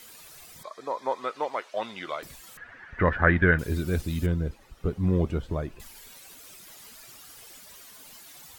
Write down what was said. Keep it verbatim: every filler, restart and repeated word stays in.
not not not like on you, like, Josh, how you doing? Is it this? Are you doing this? But more just like,